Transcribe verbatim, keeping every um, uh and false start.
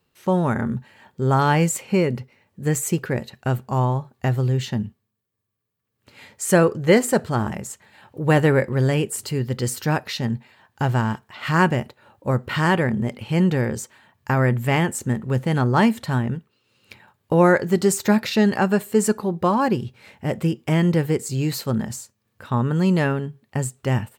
form lies hid the secret of all evolution. So this applies whether it relates to the destruction of a habit or pattern that hinders our advancement within a lifetime, or the destruction of a physical body at the end of its usefulness, commonly known as death.